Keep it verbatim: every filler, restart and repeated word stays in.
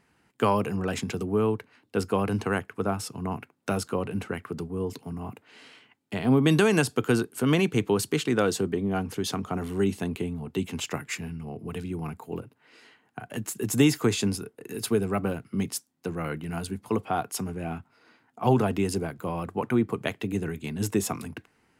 God in relation to the world. Does God interact with us or not? Does God interact with the world or not? And we've been doing this because for many people, especially those who have been going through some kind of rethinking or deconstruction or whatever you want to call it, uh, it's it's these questions, it's where the rubber meets the road. You know, as we pull apart some of our old ideas about God, what do we put back together again? Is there something